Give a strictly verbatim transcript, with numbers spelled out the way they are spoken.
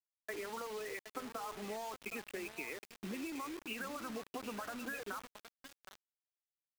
எவ்வளவு எக்ஸ்பென்ஸ் ஆகுமோ சிகிச்சைக்கு மினிமம் இருபது முப்பது மடங்கு